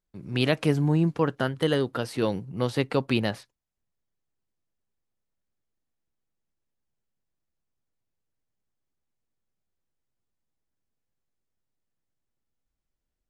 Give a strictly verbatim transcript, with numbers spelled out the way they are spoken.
Mira que es muy importante la educación. No sé qué opinas.